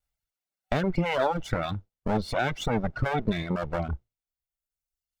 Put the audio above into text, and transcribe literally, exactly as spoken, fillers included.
M K Ultra was actually the code name of a